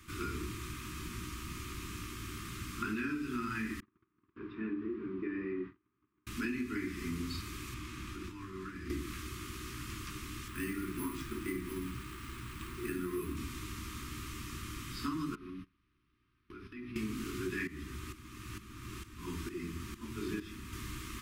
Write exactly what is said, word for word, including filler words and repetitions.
I know that I attended and gave many briefings before a raid, and you could watch the people in the room. Some of them were thinking of the danger of the opposition.